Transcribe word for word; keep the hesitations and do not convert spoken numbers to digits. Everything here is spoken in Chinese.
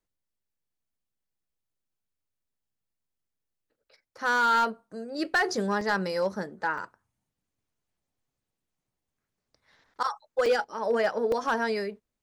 它嗯一般情况下没有很大。哦，我要哦，我要我我好像有一